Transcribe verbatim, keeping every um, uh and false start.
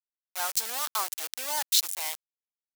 "Well, Genoa, I'll take you up," she said.